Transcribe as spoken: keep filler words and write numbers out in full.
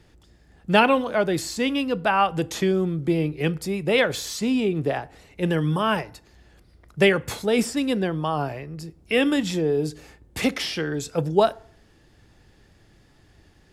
Not only are they singing about the tomb being empty, they are seeing that in their mind. They are placing in their mind images, pictures of what